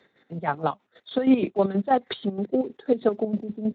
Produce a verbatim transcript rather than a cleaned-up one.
养老。所以我们在评估退休公积金